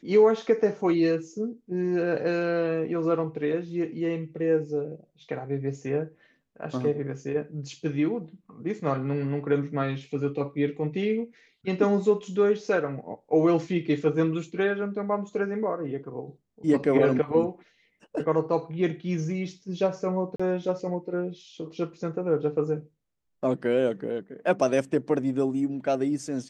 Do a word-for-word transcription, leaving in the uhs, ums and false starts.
E eu acho que até foi esse, uh, uh, eles eram três, e, e a empresa, acho que era a B B C, acho uhum. que é a B B C, despediu, disse, não, não, não queremos mais fazer o Top Gear contigo, e então os outros dois disseram, ou ele fica e fazemos os três, então vamos os três embora, e acabou. O e acabou. acabou. Agora o Top Gear que existe já são outras, já são outras, outros apresentadores a fazer. Ok, ok, ok. Epá, deve ter perdido ali um bocado a essência.